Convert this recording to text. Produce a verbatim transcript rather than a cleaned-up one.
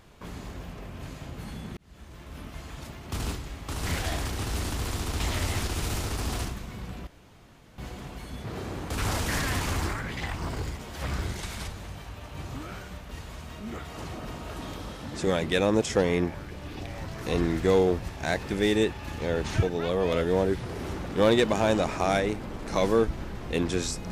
So when I get on the train and go activate it, or pull the lever, whatever you want to do, you want to get behind the high cover and just